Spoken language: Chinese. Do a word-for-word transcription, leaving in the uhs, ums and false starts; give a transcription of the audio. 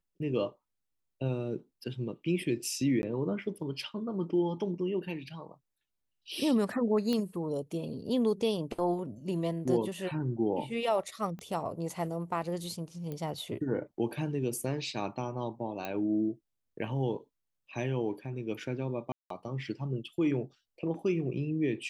那个呃叫什么《冰雪奇缘》，我当时说怎么唱那么多，动不动又开始唱了。你有没有看过印度的电影？印度电影都里面的我就是看过，必须要唱跳，你才能把这个剧情进行下去。是我看那个《三傻大闹宝莱坞》，然后还有我看那个《摔跤吧，爸爸》，当时他们会用他们会用音乐去